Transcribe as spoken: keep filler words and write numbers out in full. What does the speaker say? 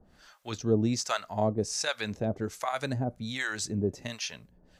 was released on August seventh after five and a half years in detention,